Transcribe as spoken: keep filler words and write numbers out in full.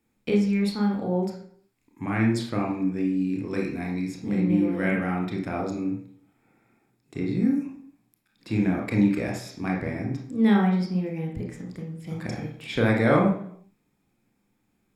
Is your song old? Mine's from the late nineties, maybe right around two thousand. Did you? Do you know? Can you guess my band? No, I just knew you were going to pick something vintage. Okay. Should I go?